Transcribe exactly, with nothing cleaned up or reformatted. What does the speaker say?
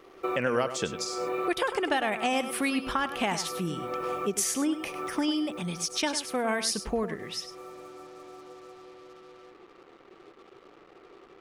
Interruptions. We're talking about our ad-free podcast feed. It's sleek, clean, and it's just for our supporters.